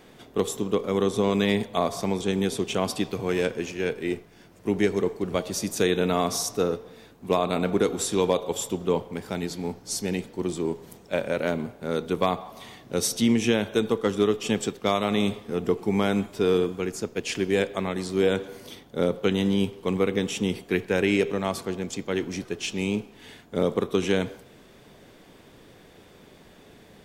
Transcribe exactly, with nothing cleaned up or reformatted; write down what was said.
pro vstup do eurozóny a samozřejmě součástí toho je, že i v průběhu roku dva tisíce jedenáct vláda nebude usilovat o vstup do mechanismu směnných kurzů E R M dva. S tím, že tento každoročně předkládaný dokument velice pečlivě analyzuje plnění konvergenčních kritérií, je pro nás v každém případě užitečný, protože